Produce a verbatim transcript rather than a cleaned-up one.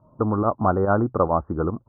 ുമുള്ള Malayali പ്രവാസികളും